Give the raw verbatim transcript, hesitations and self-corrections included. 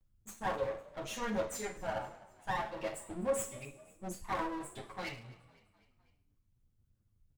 His father, ensuring that Tirtha fought against the Muslims, whose power was declining.